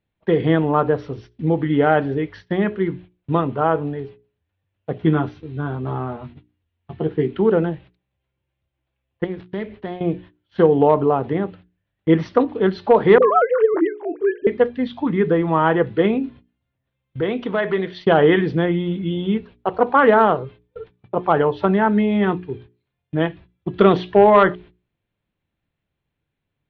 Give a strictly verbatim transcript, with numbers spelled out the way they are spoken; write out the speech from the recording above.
terreno lá dessas imobiliárias aí que sempre mandaram nesse, aqui na, na, na, na prefeitura, né? Tem, sempre tem seu lobby lá dentro. Eles estão, eles correram, ele deve ter escolhido aí uma área bem, bem que vai beneficiar eles, né? E, e atrapalhar, atrapalhar o saneamento, né? O transporte.